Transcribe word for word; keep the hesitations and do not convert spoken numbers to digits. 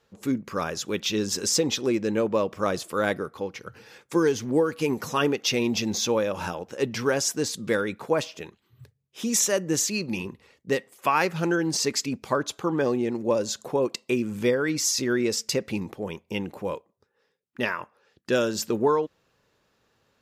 Food Prize, which is essentially the Nobel Prize for Agriculture, for his work in climate change and soil health, addressed this very question. He said this evening that five hundred sixty parts per million was, quote, a very serious tipping point, end quote. Now, does the world